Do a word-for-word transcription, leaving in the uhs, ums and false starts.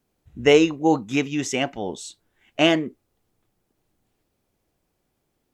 They will give you samples. And